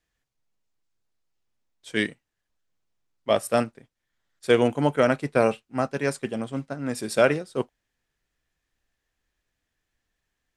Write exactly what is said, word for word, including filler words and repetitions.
Sí, bastante. Según como que van a quitar materias que ya no son tan necesarias o